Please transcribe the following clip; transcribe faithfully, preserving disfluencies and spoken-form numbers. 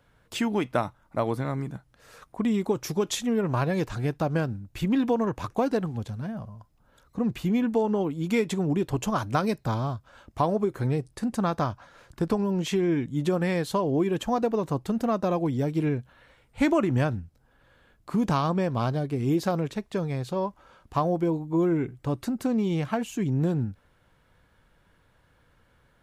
키우고 있다라고 생각합니다. 그리고 주거 침해를 만약에 당했다면 비밀번호를 바꿔야 되는 거잖아요. 그럼 비밀번호 이게 지금 우리 도청 안 당했다. 방어복이 굉장히 튼튼하다. 대통령실 이전해서 오히려 청와대보다 더 튼튼하다라고 이야기를 해버리면 그 다음에 만약에 예산을 책정해서 방호벽을 더 튼튼히 할 수 있는